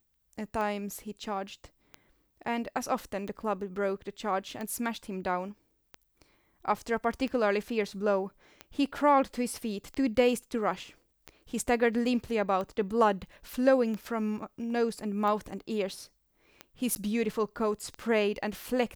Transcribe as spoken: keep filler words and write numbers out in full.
At times he charged, and as often the club broke the charge and smashed him down. After a particularly fierce blow, he crawled to his feet, too dazed to rush. He staggered limply about, the blood flowing from nose and mouth and ears. His beautiful coat sprayed and flecked